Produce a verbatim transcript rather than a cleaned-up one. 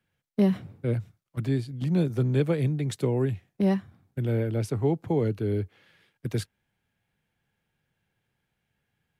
Ja. Ja. Og det ligner The Never Ending Story. Ja. Men lad, lad os da håbe på, at, øh, at der